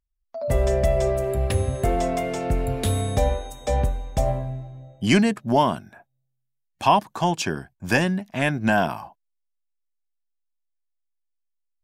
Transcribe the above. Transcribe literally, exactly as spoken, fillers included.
Unit one. Pop Culture Then and Now.